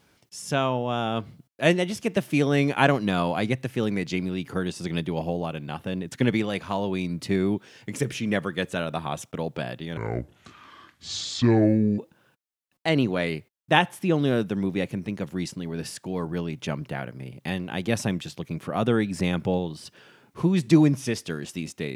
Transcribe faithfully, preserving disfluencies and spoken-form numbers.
So, uh, and I just get the feeling, I don't know, I get the feeling that Jamie Lee Curtis is going to do a whole lot of nothing. It's going to be like Halloween two, except she never gets out of the hospital bed, you know? So... Anyway, that's the only other movie I can think of recently where the score really jumped out at me. And I guess I'm just looking for other examples. Who's doing Sisters these days?